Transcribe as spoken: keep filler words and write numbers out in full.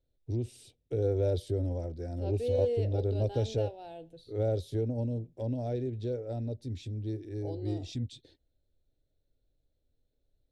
Rus e, versiyonu vardı, yani Rus Tabii o hatunları dönemde Natasha vardır. versiyonu, onu onu ayrıca anlatayım şimdi, e, bir Onu işim ç-